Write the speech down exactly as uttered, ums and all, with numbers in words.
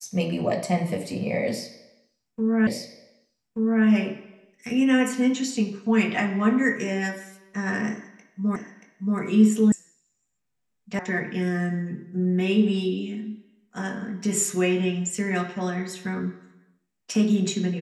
maybe what, ten, fifteen years. Right. Right. You know, it's an interesting point. I wonder if uh, more more easily in maybe uh, dissuading serial killers from taking too many